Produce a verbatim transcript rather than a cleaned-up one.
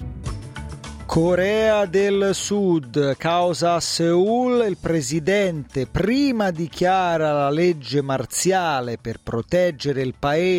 Corea del Sud, causa Seul, il presidente prima dichiara la legge marziale per proteggere il paese